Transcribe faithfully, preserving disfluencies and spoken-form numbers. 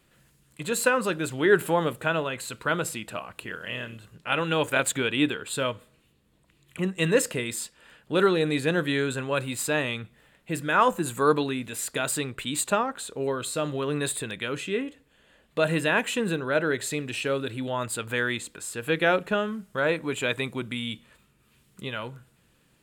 It just sounds like this weird form of kind of like supremacy talk here, and I don't know if that's good either. So in in this case, literally in these interviews and what he's saying, his mouth is verbally discussing peace talks or some willingness to negotiate, but his actions and rhetoric seem to show that he wants a very specific outcome, right? Which I think would be, you know,